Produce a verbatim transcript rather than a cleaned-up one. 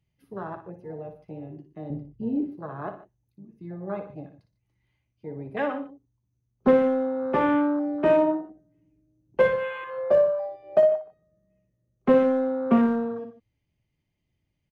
flat with your left hand and E flat with your right hand. Here we go.